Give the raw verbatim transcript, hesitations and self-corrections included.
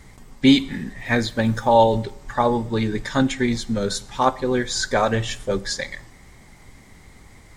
Beaton has been called probably the country's most popular Scottish folk singer.